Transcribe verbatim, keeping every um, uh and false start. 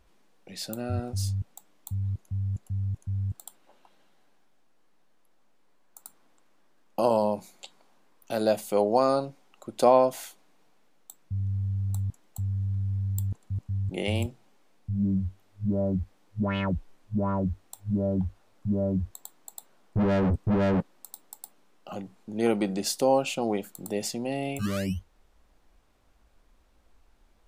Resonance. آه ال اف وان کوتاف گین a little bit distortion with decimate.